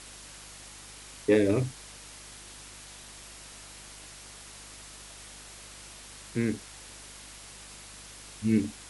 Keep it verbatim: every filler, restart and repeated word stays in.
Ja, ja. Hm. Hm.